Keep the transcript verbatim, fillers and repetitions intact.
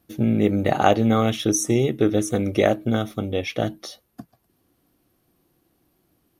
Neben der Adenauer Chaussee bewässern Gärtner von der Stadt